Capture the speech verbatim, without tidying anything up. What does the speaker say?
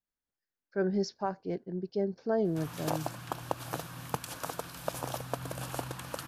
from his pocket and began playing with them.